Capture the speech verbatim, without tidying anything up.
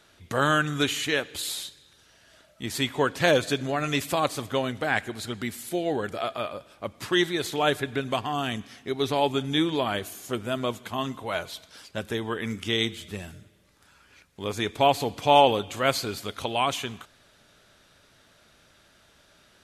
burn the ships. You see, Cortez didn't want any thoughts of going back. It was going to be forward. A, a, a previous life had been behind. It was all the new life for them of conquest that they were engaged in. Well, as the Apostle Paul addresses the Colossian